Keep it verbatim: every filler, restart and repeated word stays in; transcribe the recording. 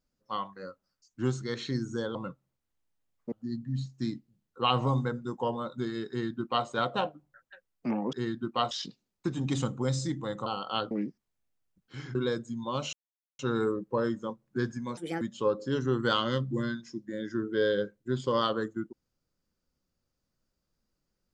grand-mère. Je serai chez elle même. Déguster avant même de, de, de passer à table. Oui. Et de passer. C'est une question de principe. Hein, quand, à, oui. Les dimanches, euh, par exemple, les dimanches, je vais sortir, je vais à un brunch ou bien je vais, je sors avec deux.